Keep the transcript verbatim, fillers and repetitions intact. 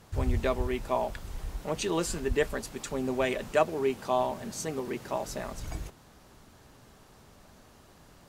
when you double recall. I want you to listen to the difference between the way a double recall and a single recall sounds.